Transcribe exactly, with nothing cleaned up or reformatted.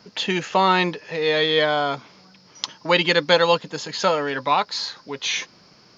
to find a, a uh, way to get a better look at this accelerator box, which